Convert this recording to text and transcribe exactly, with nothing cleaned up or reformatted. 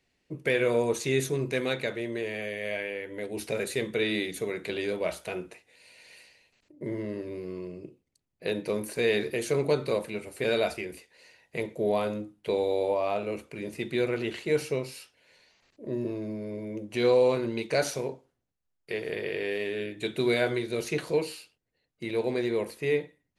pero sí es un tema que a mí me, me gusta de siempre y sobre el que he leído bastante. Mm, entonces, eso en cuanto a filosofía de la ciencia. En cuanto a los principios religiosos, mm, yo en mi caso, eh, yo tuve a mis dos hijos y luego me divorcié.